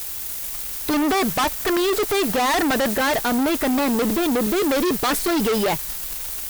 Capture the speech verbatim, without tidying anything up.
तुंदे बदतमीज ते गैर मददगार अमले कन्नै निभदे निभदे मेरी बस होई गेई ऐ।